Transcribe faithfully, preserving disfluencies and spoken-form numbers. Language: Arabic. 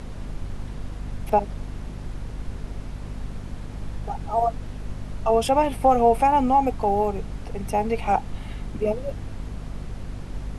فهو هو شبه الفار، هو فعلا نوع من القوارض. انت عندك حق. بيعملوا